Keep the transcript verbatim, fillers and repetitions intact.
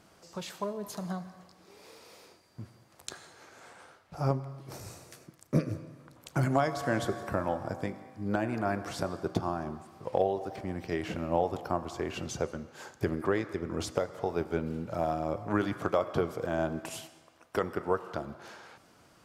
push forward somehow? Um, I mean, my experience with the kernel, I think ninety-nine percent of the time, all of the communication and all the conversations have been, they've been great, they've been respectful, they've been uh, really productive and gotten good work done.